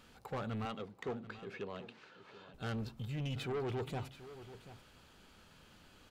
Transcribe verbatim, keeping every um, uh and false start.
quite an amount of gunk, if you like, and you need to always look after